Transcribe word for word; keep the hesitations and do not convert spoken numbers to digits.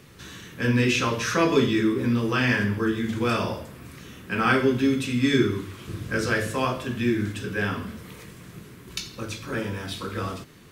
And they shall trouble you in the land where you dwell, and I will do to you as I thought to do to them. Let's pray and ask for God's